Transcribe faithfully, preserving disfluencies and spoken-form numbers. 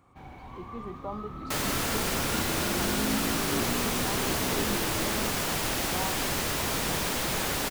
Et que je tombe dessus.